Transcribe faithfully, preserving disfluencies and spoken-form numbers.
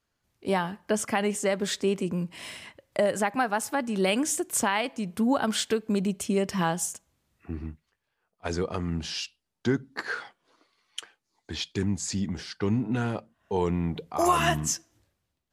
Ja, das kann ich sehr bestätigen. Äh, sag mal, was war die längste Zeit, die du am Stück meditiert hast? Also am Stück bestimmt sieben Stunden und am,